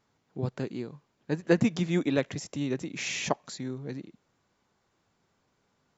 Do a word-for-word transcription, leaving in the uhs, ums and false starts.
water eel does it does it give you electricity does it shocks you does it